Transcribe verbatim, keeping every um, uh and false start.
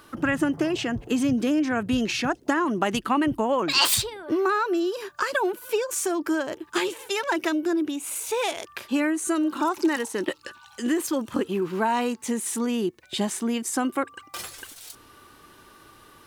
presentation is in danger of being shut down by the common cold. Mommy, I don't feel so good. I feel like I'm gonna be sick. Here's some cough medicine. This will put you right to sleep. Just leave some for...